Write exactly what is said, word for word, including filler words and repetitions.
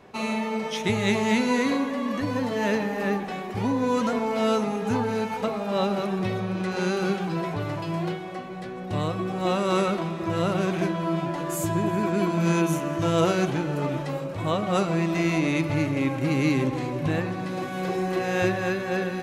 Halimi bilmez.